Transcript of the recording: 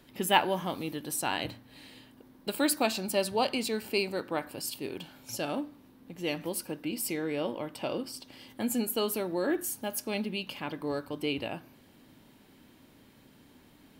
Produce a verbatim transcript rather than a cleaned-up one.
because that will help me to decide. The first question says, what is your favorite breakfast food? So examples could be cereal or toast. And since those are words, that's going to be categorical data.